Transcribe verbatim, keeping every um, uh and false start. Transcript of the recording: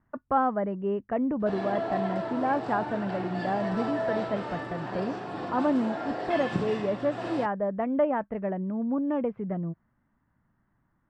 ಹರಪ್ಪವರೆಗೆ ಕಂಡುಬರುವ ತನ್ನ ಶಿಲಾಶಾಸನಗಳಿಂದ ದೃಢೀಕರಿಸಲ್ಪಟ್ಟಂತೆ ಅವನು ಉತ್ತರಕ್ಕೆ ಯಶಸ್ವಿಯಾದ ದಂಡಯಾತ್ರೆಗಳನ್ನು ಮುನ್ನಡೆಸಿದನು.